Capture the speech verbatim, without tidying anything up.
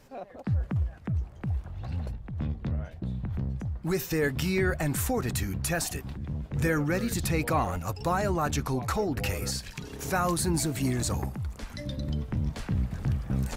With their gear and fortitude tested, they're ready to take on a biological cold case thousands of years old.